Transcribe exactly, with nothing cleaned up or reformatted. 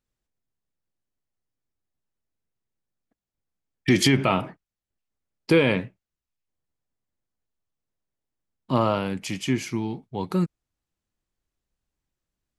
纸质版，对，呃，纸质书，我更